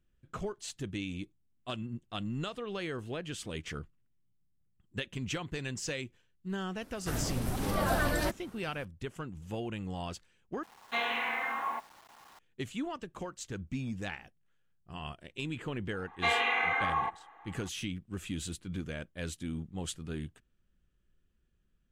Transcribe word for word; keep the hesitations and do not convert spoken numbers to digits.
courts to be an, another layer of legislature that can jump in and say, no, that doesn't seem good. I think we ought to have different voting laws. We're If you want the courts to be that, uh, Amy Coney Barrett is bad news because she refuses to do that, as do most of the